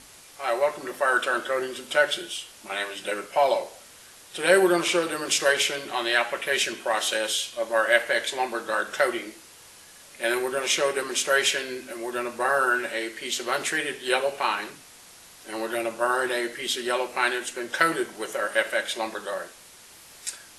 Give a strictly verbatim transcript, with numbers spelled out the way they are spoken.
Hi, welcome to Fireturn Coatings of Texas. My name is David Paulo. Today we're going to show a demonstration on the application process of our F X Lumber Guard coating. And then we're going to show a demonstration, and we're going to burn a piece of untreated yellow pine. And we're going to burn a piece of yellow pine that's been coated with our F X Lumber Guard.